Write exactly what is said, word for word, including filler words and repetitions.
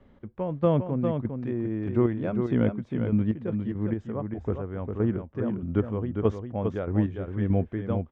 Pendant qu'on écoutait Joe Williams, il m'a écouté un auditeur qui voulait savoir pourquoi j'avais employé le terme d'euphorie postprandiale. Oui, j'ai fait mon pédant.